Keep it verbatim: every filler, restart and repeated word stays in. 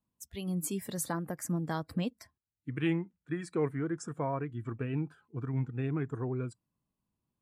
Was bringen Sie für das Landtagsmandat mit? Ich bringe dreißig Jahre Führungserfahrung in Verbänden oder Unternehmen in der Rolle als